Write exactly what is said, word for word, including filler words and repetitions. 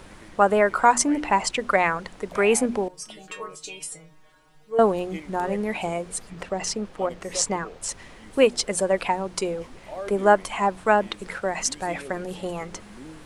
While they are crossing the pasture ground, the brazen bulls came towards Jason, lowing, nodding their heads, and thrusting forth their snouts, which, as other cattle do, they love to have rubbed and caressed by a friendly hand.